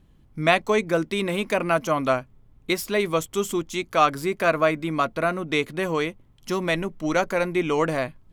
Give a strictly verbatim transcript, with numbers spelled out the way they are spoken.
ਮੈਂ ਕੋਈ ਗ਼ਲਤੀ ਨਹੀਂ ਕਰਨਾ ਚਾਹੁੰਦਾ, ਇਸ ਲਈ ਵਸਤੂ ਸੂਚੀ ਕਾਗਜ਼ੀ ਕਾਰਵਾਈ ਦੀ ਮਾਤਰਾ ਨੂੰ ਦੇਖਦੇ ਹੋਏ, ਜੋ ਮੈਨੂੰ ਪੂਰਾ ਕਰਨ ਦੀ ਲੋੜ ਹੈ।